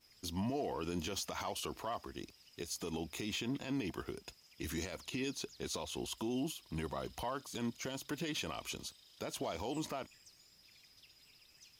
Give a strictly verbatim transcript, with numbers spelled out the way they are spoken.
is more than just the house or property. It's the location and neighborhood. If you have kids, it's also schools, nearby parks, and transportation options. That's why Homes dot